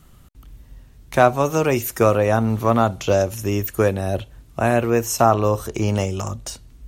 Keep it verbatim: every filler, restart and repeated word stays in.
Cafodd yr Eiddgor ei anfon adref ddydd Gwener oherwydd salwch un aelod.